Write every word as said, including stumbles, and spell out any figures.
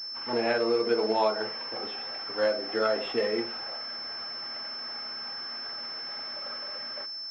I'm going to add a little bit of water. That was a rather dry shave.